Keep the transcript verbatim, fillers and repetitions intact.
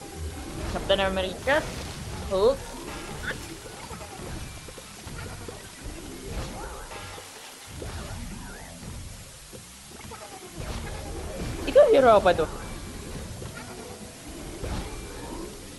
Captain America, Hulk. Itu hero apa tuh?